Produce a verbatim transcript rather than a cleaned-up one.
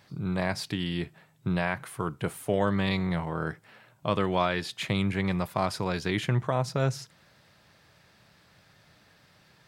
nasty knack for deforming or otherwise changing in the fossilization process.